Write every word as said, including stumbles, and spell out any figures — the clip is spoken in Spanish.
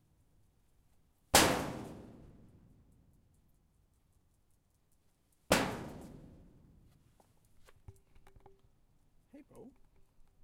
Hey, bro.